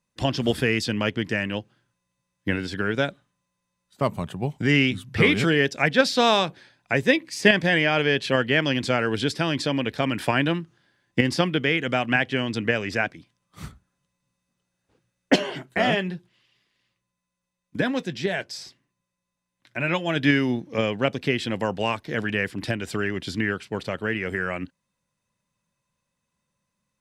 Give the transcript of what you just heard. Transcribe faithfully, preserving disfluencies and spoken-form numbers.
punchable face in Mike McDaniel. You going to disagree with that? It's not punchable. The Patriots, I just saw, I think Sam Panayotovich, our gambling insider, was just telling someone to come and find him in some debate about Mac Jones and Bailey Zappi. And then with the Jets, and I don't want to do a replication of our block every day from ten to three, which is New York Sports Talk Radio here on